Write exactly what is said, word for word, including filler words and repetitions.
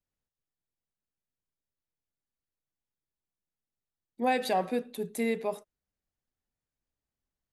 Ouais, puis un peu te téléporter